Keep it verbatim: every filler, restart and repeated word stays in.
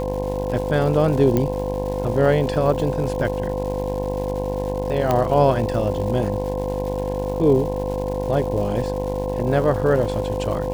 I found on duty a very intelligent inspector. They are all intelligent men, who, likewise, had never heard of such a charge.